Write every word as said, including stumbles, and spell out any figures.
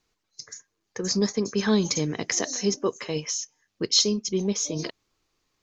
There was nothing behind him except for his bookcase, which seemed to be missing